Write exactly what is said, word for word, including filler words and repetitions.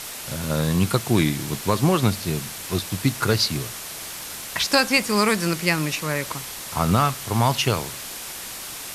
э, никакой вот возможности поступить красиво. Что ответила Родина пьяному человеку? Она промолчала.